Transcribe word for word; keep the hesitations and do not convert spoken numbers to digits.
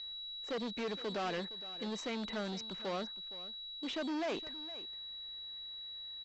said his beautiful daughter, in the same tone as before. "We shall be late."